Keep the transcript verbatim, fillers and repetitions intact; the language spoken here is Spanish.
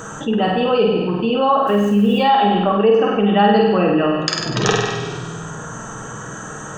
legislativo y ejecutivo residía en el Congreso General del Pueblo.